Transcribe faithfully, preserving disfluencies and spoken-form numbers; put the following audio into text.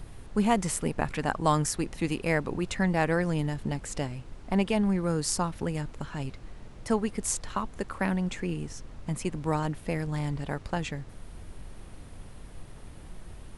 We had to sleep after that long sweep through the air, but we turned out early enough next day, and again we rose softly up the height, till we could top the crowning trees and see the broad, fair land at our pleasure.